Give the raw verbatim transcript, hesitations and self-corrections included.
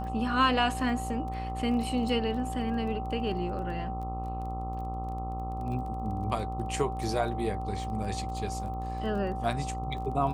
hala sensin. Senin düşüncelerin seninle birlikte geliyor oraya. Bak bu çok güzel bir yaklaşımdı açıkçası. Evet. Ben hiç bu yıldan